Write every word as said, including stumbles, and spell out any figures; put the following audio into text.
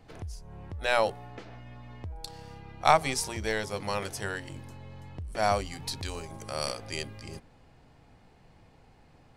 Now, obviously, there's a monetary value to doing uh, the, the